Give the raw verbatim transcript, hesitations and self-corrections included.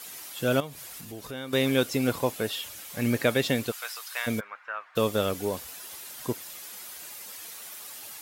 שלום, ברוכים הבאים ליוצאים לחופש. אני מקווה שאני תופס אתכם במצב טוב ורגוע.